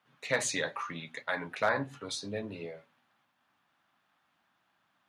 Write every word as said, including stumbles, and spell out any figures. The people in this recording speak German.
Cassia Creek, einem kleinen Fluss in der Nähe.